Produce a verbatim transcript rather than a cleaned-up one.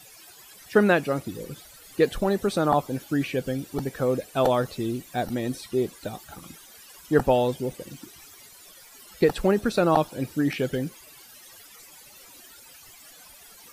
Trim that junkie hose. Get twenty percent off and free shipping with the code L R T at manscaped dot com. Your balls will thank you. Get twenty percent off and free shipping